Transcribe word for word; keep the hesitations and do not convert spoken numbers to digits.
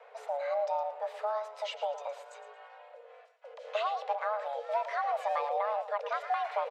müssen handeln, bevor es zu spät ist. Hey, ich bin Auri. Willkommen zu meinem neuen Podcast Minecraft.